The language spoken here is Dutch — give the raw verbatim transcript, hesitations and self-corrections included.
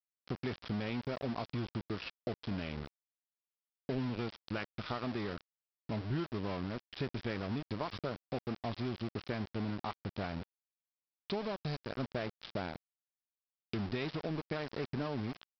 verplicht gemeente om asielzoekers op te nemen. Onrust lijkt gegarandeerd, want buurtbewoners zitten veelal niet te wachten op een asielzoekerscentrum in een achtertuin, totdat het er een tijd staat. In deze ondertijd economisch